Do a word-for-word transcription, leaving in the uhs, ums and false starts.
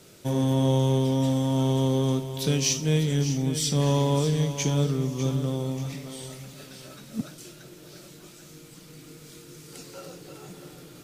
تشنه موسی کربلا